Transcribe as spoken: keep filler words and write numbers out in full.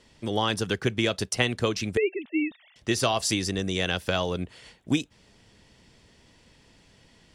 the lines of there could be up to ten coaching vacancies this offseason in the N F L. And we